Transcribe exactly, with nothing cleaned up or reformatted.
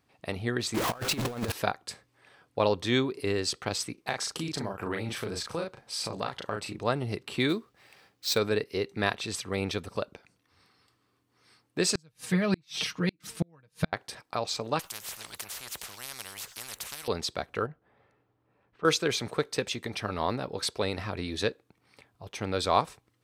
And here is the R T blend effect. What I'll do is press the X key to mark a range for this clip, select R T blend and hit Q so that it matches the range of the clip. This is a fairly straightforward effect. I'll select it so that we can see its parameters in the title inspector. First, there's some quick tips you can turn on that will explain how to use it. I'll turn those off.